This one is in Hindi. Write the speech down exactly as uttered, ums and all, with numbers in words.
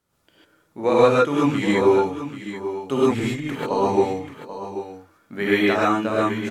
वह तुम ही हो, तुम ही हो। वेदांतम